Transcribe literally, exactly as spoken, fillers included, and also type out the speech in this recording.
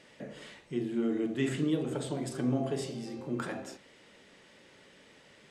et de le définir de façon extrêmement précise et concrète.